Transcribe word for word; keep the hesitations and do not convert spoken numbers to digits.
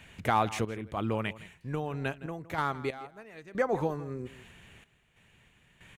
calcio per il pallone non, non cambia. Daniele, ti abbiamo con